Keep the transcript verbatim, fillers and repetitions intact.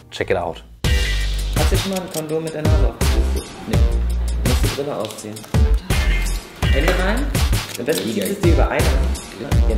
Check it out. Hast du schon mal ein Kondom mit der Nase aufgetestet? Nee. Du musst die Brille ausziehen. Hände rein. Am besten ziehst du es dir über eine Hand.